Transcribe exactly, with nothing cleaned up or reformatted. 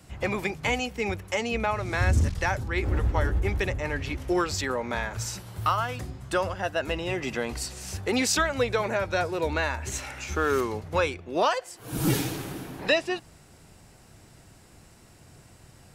And moving anything with any amount of mass at that rate would require infinite energy or zero mass. I don't have that many energy drinks. And you certainly don't have that little mass. True. Wait, what? This is